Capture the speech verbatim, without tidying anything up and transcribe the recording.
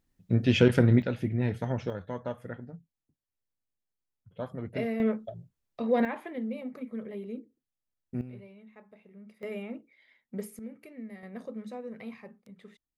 انت شايفه ان مية ألف جنيه هيفتحوا مشروع هيفتحوا بتاع الفراخ ده؟ انت عارف انه بيتكلف. آه، هو انا عارفه ان المية ممكن يكونوا قليلين. امم قليلين حبه، حلوين كفايه يعني. بس ممكن ناخد مساعده من اي حد نشوف.